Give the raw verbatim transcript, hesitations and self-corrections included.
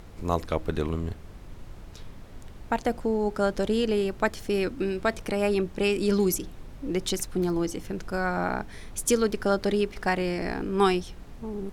în alt capăt de lume. Partea cu călătoriile poate, fi, poate crea impre- iluzii. De ce spun iluzii? Fiindcă stilul de călătorie pe care noi,